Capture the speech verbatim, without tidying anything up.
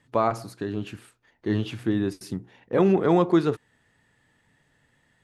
passos que a gente, que a gente fez, assim. É, um, é uma coisa